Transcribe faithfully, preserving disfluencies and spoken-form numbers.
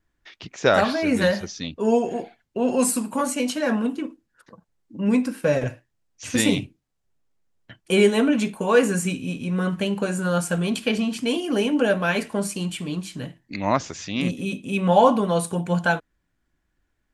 O que que você acha Talvez, sobre isso, né? assim? O, o, o o subconsciente, ele é muito, muito fera. Tipo Sim, assim, ele lembra de coisas e, e, e mantém coisas na nossa mente que a gente nem lembra mais conscientemente, né? nossa, sim, E, e, e molda o nosso comportamento